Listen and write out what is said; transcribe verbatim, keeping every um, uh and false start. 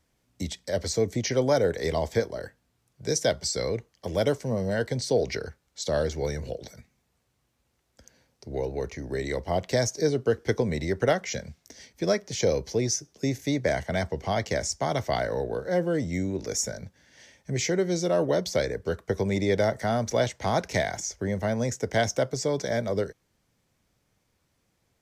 Each episode featured a letter to Adolf Hitler. This episode, A Letter from an American Soldier, stars William Holden. The World War Two Radio Podcast is a Brick Pickle Media production. If you like the show, please leave feedback on Apple Podcasts, Spotify, or wherever you listen. And be sure to visit our website at brickpicklemedia.com slash podcasts, where you can find links to past episodes and other